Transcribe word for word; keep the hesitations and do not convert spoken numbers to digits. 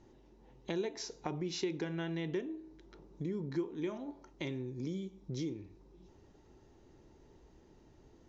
Alex Abisheganaden, Liew Geok Leong, and Lee Tjin.